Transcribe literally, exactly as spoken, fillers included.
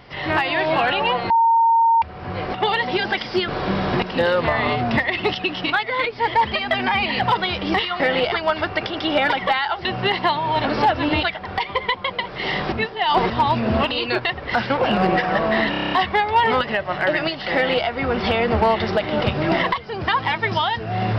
Are you recording it? What if he was like, see, the kinky no, hair. My daddy said that the other night. Oh, the, he's the only, only one with the kinky hair like that. Oh, what the hell? What What's up, me? Like, you say how called funny. No, I don't even know. I remember. I'm gonna look it up on If it means curly, everyone's hair in the world is like kinky. Not everyone.